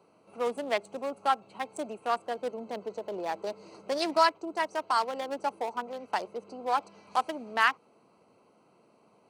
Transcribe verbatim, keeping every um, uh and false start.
Frozen vegetables को आप झट से डिफ्रॉस्ट करके रूम टेम्परेचर पे ले आते हैं. Then you got two types of power levels of four hundred and five fifty watt और फिर मैक्स